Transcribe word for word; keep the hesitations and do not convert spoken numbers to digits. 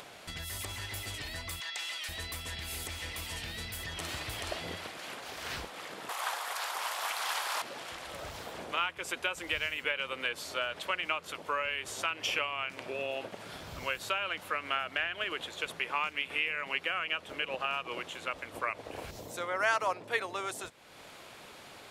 Marcus, it doesn't get any better than this. Uh, twenty knots of breeze, sunshine, warm, and we're sailing from uh, Manly, which is just behind me here, and we're going up to Middle Harbour, which is up in front. So we're out on Peter Lewis's